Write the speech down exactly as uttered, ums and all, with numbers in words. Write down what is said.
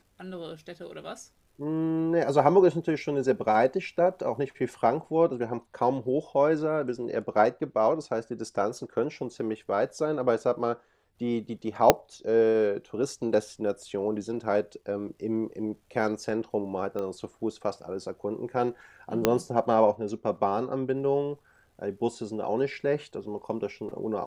andere Städte oder was? Ne, also Hamburg ist natürlich schon eine sehr breite Stadt, auch nicht wie Frankfurt. Also wir haben kaum Hochhäuser, wir sind eher breit gebaut, das heißt, die Distanzen können schon ziemlich weit sein, aber ich sag mal, die, die, die Haupt-Touristendestinationen, die sind halt ähm, im, im Kernzentrum, wo man halt dann zu Fuß fast alles erkunden kann. Mhm. Ansonsten hat man aber auch eine super Bahnanbindung. Die Busse sind auch nicht schlecht, also man kommt da schon ohne